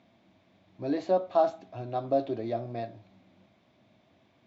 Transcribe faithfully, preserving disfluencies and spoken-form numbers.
Melissa passed her number to the young man